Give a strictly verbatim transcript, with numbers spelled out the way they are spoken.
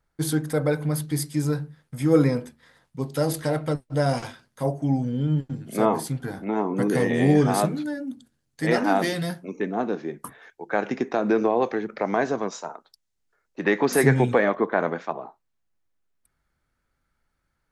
professor que trabalha com umas pesquisas violentas. Botar os caras para dar cálculo um, sabe Não, assim, para não, para não- é calor, assim, errado. não, não tem É nada a errado. ver, né? Não tem nada a ver. O cara tem que estar dando aula para mais avançado. Que daí consegue Sim. acompanhar o que o cara vai falar.